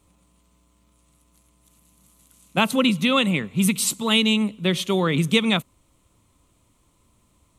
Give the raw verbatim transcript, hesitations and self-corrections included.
That's what he's doing here. He's explaining their story. He's giving a